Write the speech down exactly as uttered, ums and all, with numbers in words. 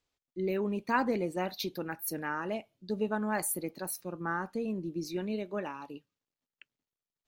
Le unità dell'Esercito Nazionale dovevano essere trasformate in divisioni regolari.